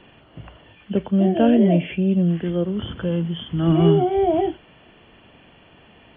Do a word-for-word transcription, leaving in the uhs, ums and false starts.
документальный фильм белорусская весна.